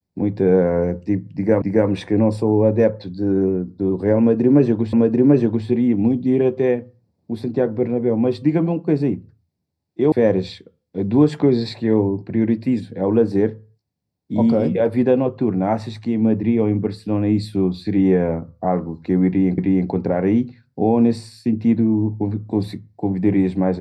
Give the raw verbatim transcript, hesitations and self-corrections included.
muita, tipo, digamos, digamos que eu não sou adepto de, do Real Madrid, mas eu gosto Madrid, mas eu gostaria muito de ir até o Santiago Bernabéu. Mas diga-me uma coisa aí, eu férias, duas coisas que eu prioritizo é o lazer Ok. e a vida noturna. Achas que em Madrid ou em Barcelona isso seria algo que eu iria, iria encontrar aí? Ou nesse sentido convi- consi- convidarias mais